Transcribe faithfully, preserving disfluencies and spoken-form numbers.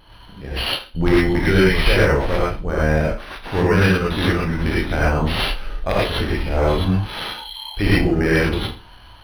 Yes. We will be doing a share offer where for a minimum of two hundred fifty pounds, up to fifty thousand, people will be able to